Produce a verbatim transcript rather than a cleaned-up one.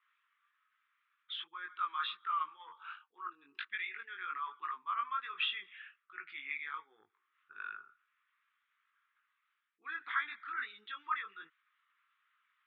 수고했다, 맛있다, 뭐 오늘 특별히 이런 요리가 나왔거나 말 한마디 없이 그렇게 얘기하고, 에. 우리는 당연히 그런 인정머리 없는